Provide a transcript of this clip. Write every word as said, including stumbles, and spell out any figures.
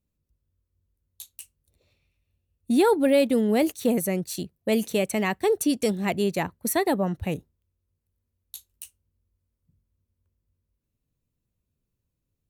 Yau biredin Welkiya zan ci. Welkiya tana kan titin Hadeja kusa da Bonfai.